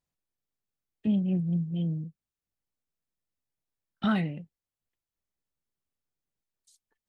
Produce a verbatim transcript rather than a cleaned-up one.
うんうんうんうん。はい。